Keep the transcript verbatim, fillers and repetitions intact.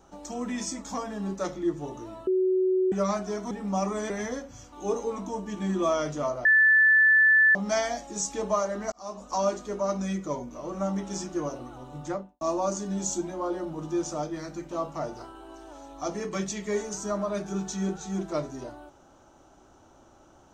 थोड़ी सी खाने में तकलीफ हो गई। यहाँ देखो मर रहे हैं और उनको भी नहीं लाया जा रहा है। मैं इसके बारे में अब आज के बाद नहीं कहूँगा और ना मैं किसी के बारे में कहूँगा। जब आवाज ही नहीं सुनने वाले मुर्दे सारे हैं तो क्या फायदा। अब ये बची गई, इससे हमारा दिल चीर चीर कर दिया।